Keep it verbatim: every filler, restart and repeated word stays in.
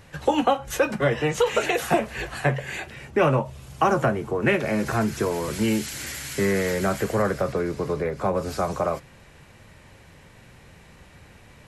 ほんまそうやったかいね。そうです、はいはい、ではあの新たにこうね、えー、館長に、えー、なってこられたということで川端さんから